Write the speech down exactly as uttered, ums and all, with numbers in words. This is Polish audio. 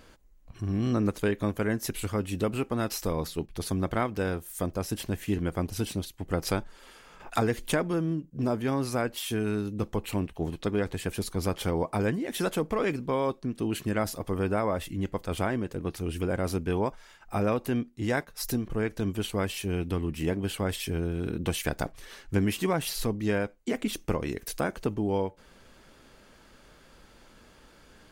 Na Twoje konferencje przychodzi dobrze ponad sto osób. To są naprawdę fantastyczne firmy, fantastyczne współprace, ale chciałbym nawiązać do początków, do tego, jak to się wszystko zaczęło, ale nie jak się zaczął projekt, bo o tym tu już nie raz opowiadałaś i nie powtarzajmy tego, co już wiele razy było, ale o tym, jak z tym projektem wyszłaś do ludzi, jak wyszłaś do świata. Wymyśliłaś sobie jakiś projekt, tak? To było...